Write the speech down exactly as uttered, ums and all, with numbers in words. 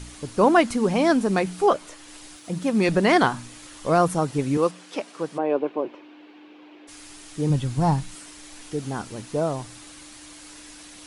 Let go my two hands and my foot, and give me a banana, or else I'll give you a kick with my other foot. The image of Rex did not let go.